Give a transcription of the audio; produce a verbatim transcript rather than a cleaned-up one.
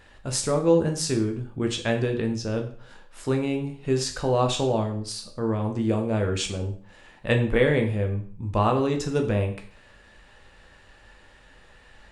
A struggle ensued, which ended in Zeb flinging his colossal arms around the young Irishman and bearing him bodily to the bank.